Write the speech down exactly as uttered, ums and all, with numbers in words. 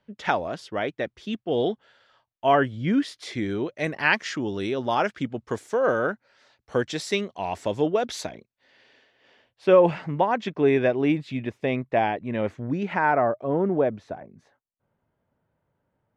tell us, right, that people are used to, and actually a lot of people prefer purchasing off of a website. So logically, that leads you to think that, you know, if we had our own websites,